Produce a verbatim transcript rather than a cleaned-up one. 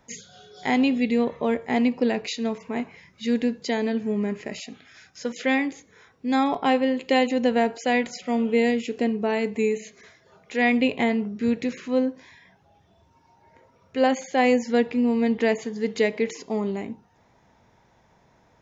any video or any collection of my YouTube channel Woman Fashion. So friends, now I will tell you the websites from where you can buy these trendy and beautiful plus size working woman dresses with jackets online.